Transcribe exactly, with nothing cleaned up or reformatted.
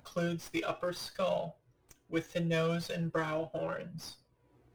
includes the upper skull, with the nose and brow horns.